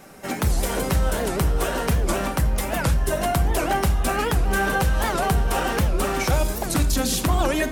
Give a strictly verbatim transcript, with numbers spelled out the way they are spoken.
شب تو چشمای